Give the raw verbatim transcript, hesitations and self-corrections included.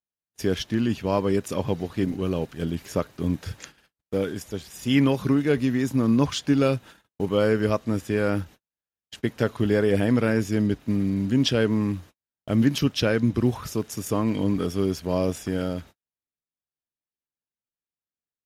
sehr still. Ich war aber jetzt auch eine Woche im Urlaub, ehrlich gesagt. Und da ist der See noch ruhiger gewesen und noch stiller. Wobei wir hatten eine sehr spektakuläre Heimreise mit einem Windscheiben, einem Windschutzscheibenbruch sozusagen. Und also es war sehr